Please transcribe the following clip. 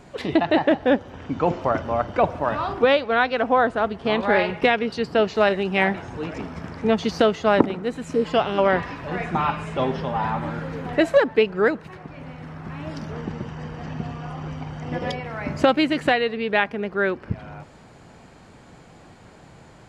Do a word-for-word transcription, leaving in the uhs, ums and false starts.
Yeah. Go for it, Laura. Go for it. Wait, when I get a horse, I'll be cantering. Right. Gabby's just socializing here. Gabby's sleeping. No, she's socializing. This is social hour. It's not social hour. This is a big group. Sophie's excited to be back in the group.